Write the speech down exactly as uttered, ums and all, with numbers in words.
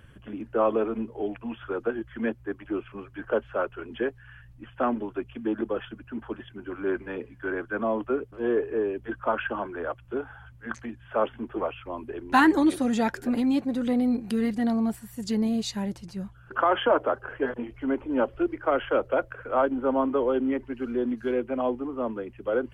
iddiaların olduğu sırada hükümet de biliyorsunuz birkaç saat önce İstanbul'daki belli başlı bütün polis müdürlerini görevden aldı ve bir karşı hamle yaptı. Büyük bir sarsıntı var şu anda emniyet. Ben onu soracaktım. Emniyet müdürlerinin görevden alınması sizce neye işaret ediyor? Karşı atak. Yani hükümetin yaptığı bir karşı atak. Aynı zamanda o emniyet müdürlerini görevden aldığınız andan itibaren